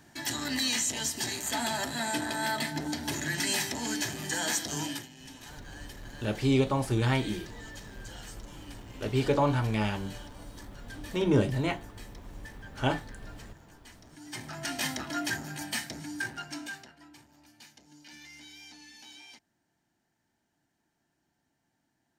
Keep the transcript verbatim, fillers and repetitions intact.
แล้วพี่ก็ต้องซื้อให้อีกแล้วพี่ก็ต้องทำงานนี่เหนื่อยนะเนี่ยฮะ